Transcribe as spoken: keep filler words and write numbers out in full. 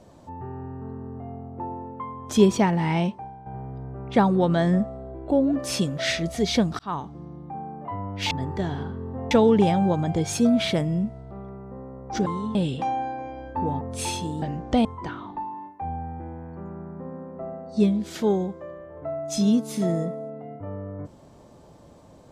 接下来，让我们恭请十字圣号，使我们的收敛我们的心神，准备我们祈备祷。因父及子